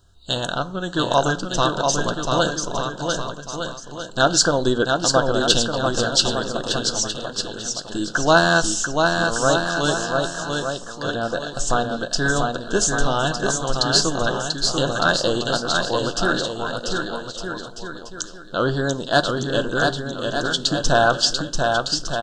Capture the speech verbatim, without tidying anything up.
And I'm going to go all the way to the top and select Glyph. Now I'm just going to leave it. I'm not going to change anything. The glass, glass, right click, right click, go down to assign the material. But this time, I'm going to select M I A underscore material. Now we're here in the attribute editor. There's two tabs, two tabs, tabs.